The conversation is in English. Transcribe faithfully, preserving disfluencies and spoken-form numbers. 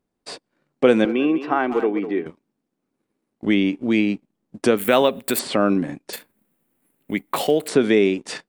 But in the meantime, what do we do? We, we develop discernment. We cultivate